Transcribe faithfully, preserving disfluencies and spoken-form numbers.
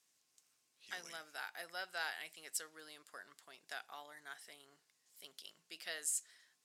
healing. I love that. I love that. And I think it's a really important point, that all or nothing thinking, because